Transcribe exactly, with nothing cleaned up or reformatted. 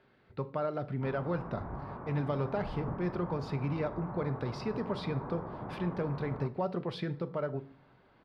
Para la primera vuelta. En el balotaje, Petro conseguiría un cuarenta y siete por ciento frente a un treinta y cuatro por ciento para Gutiérrez.